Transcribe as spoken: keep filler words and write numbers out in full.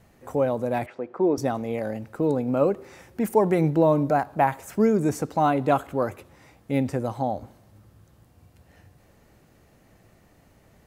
coil that actually cools down the air in cooling mode before being blown back, back through the supply ductwork into the home.